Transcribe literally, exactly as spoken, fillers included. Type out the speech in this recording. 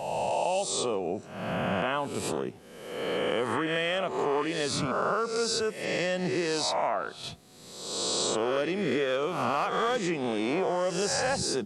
also bountifully every man according as he purposeth in his heart. So let him give, not grudgingly or of necessity,